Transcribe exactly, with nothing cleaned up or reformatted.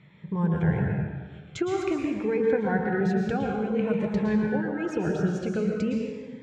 Monitoring. Tools can be great for marketers who don't really have the time or resources to go deep